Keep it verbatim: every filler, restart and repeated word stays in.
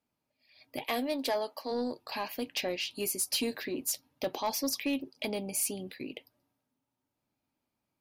The Evangelical Catholic Church uses two creeds, the Apostles' Creed and the Nicene Creed.